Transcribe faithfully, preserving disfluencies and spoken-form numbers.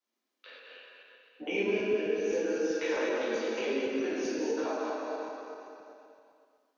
Newman and Simmons' characters became the principal couple.